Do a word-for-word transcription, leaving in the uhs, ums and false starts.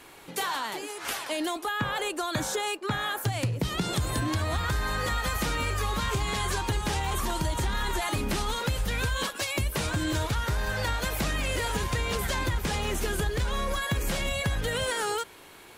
Ain't nobody gonna shake my faith. No, I'm not afraid. Throw my hands up in praise for the times that he pulled me through. No, I'm not afraid of the things that I face, 'cause I know what I've seen him do.